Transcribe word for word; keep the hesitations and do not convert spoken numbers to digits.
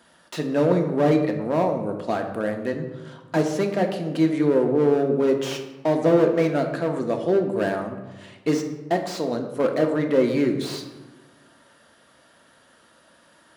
To knowing right and wrong, replied Brandon. I think I can give you a rule which, although it may not cover the whole ground, is excellent for everyday use.